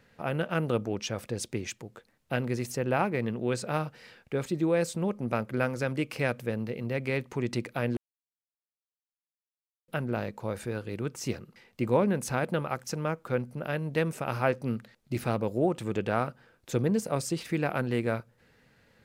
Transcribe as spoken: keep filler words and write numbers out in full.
Eine andere Botschaft des Beige-Book. Angesichts der Lage in den U S A dürfte die U S-Notenbank langsam die Kehrtwende in der Geldpolitik einleiten, Anleihekäufe reduzieren. Die goldenen Zeiten am Aktienmarkt könnten einen Dämpfer erhalten. Die Farbe Rot würde da, zumindest aus Sicht vieler Anleger,